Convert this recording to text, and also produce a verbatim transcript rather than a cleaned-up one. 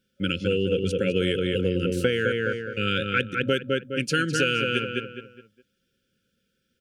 I'm in a hole that was probably a, a little unfair. Uh, I, but but in terms of the, the,